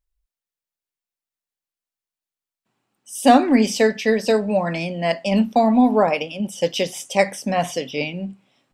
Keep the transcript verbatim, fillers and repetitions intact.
Some researchers are warning that informal writing, such as text messaging,